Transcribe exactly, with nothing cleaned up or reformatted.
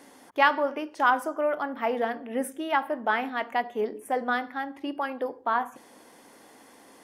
क्या बोलते चार सौ करोड़ ऑन भाईजान, रिस्की या फिर बाएं हाथ का खेल, सलमान खान थ्री पॉइंट ओ पास।